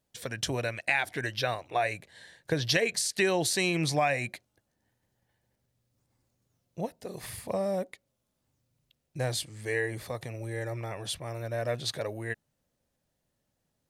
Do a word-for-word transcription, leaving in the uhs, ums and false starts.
for the two of them after the jump. Like, because Jake still seems like, what the fuck? That's very fucking weird. I'm not responding to that. I just got a weird.